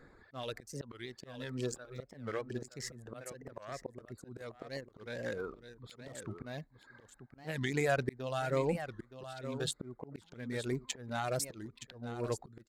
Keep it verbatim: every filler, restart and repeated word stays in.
No ale keď si zoberiete, ja neviem, že za ten rok dvetisícdvadsaťdva, podľa tých údajov, ktoré, ktoré sú dostupné, miliardy dolárov investujú kluby v Premier League, čo je nárast proti tomu roku